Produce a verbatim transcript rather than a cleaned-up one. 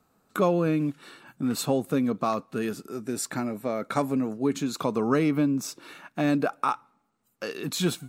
going, and this whole thing about this this kind of uh, coven of witches called the Ravens, and I, it's just